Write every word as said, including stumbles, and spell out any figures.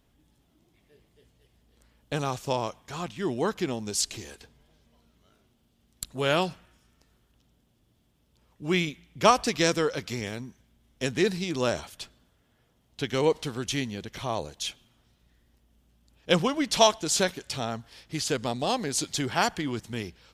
And I thought, God, you're working on this kid. Well, we got together again, and then he left to go up to Virginia to college. And when we talked the second time, he said, my mom isn't too happy with me.